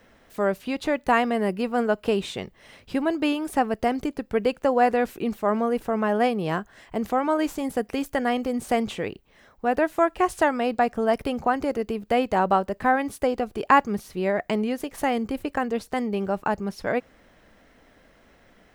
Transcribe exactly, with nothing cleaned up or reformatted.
for a future time and a given location. Human beings have attempted to predict the weather informally for millennia, and formally since at least the nineteenth century. Weather forecasts are made by collecting quantitative data about the current state of the atmosphere and using scientific understanding of atmospheric